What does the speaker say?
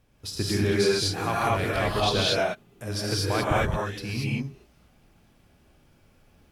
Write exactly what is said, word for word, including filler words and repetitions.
to do this, and how can I accomplish that as, as my part team?